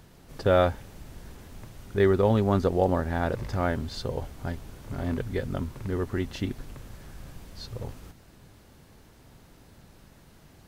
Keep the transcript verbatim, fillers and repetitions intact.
Uh, they were the only ones that Walmart had at the time, so I, I ended up getting them. They were pretty cheap. So